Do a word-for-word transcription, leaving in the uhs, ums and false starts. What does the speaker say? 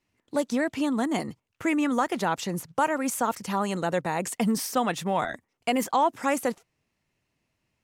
Like European linen, premium luggage options, buttery soft Italian leather bags, and so much more. And is all priced at